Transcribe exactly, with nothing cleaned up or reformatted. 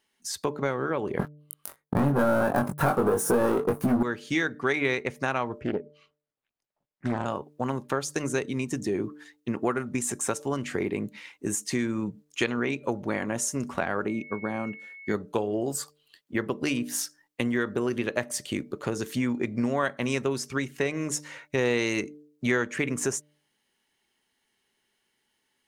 spoke about earlier. And uh, at the top of this, uh, if you were here, great. If not, I'll repeat it. Now, one of the first things that you need to do in order to be successful in trading is to generate awareness and clarity around your goals, your beliefs, and your ability to execute. Because if you ignore any of those three things, uh, your trading system